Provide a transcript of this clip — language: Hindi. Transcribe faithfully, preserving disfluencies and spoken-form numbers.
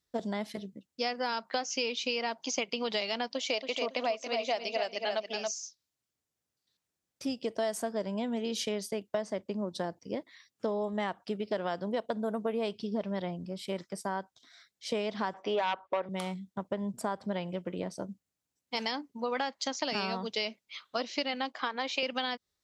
करना है फिर भी। यार तो आपका शे, शेर आपकी सेटिंग हो जाएगा ना, तो शेर के छोटे भाई से मेरी शादी करा देना ना प्लीज। ठीक है, तो ऐसा करेंगे, मेरी शेर से एक बार सेटिंग हो जाती है तो मैं आपकी भी करवा दूंगी। अपन दोनों बढ़िया एक ही घर में रहेंगे, शेर के साथ, शेर हाथी आप और मैं, अपन साथ में रहेंगे बढ़िया सब, है ना? वो बड़ा अच्छा सा लगेगा हाँ। मुझे। और फिर है ना खाना शेर बना